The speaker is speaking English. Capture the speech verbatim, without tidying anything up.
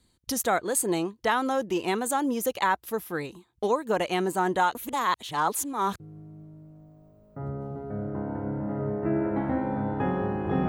To start listening, download the Amazon Music app for free or go to amazon dot com.